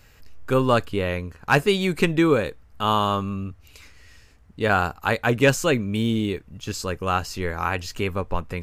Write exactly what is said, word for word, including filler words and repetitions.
Good luck, Yang. I think you can do it. Um, yeah, I, I guess like me, just like last year, I just gave up on things